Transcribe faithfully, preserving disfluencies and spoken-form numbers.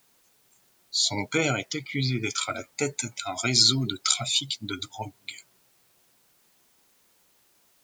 Son père est accusé d'être à la tête d'un réseau de trafic de drogue.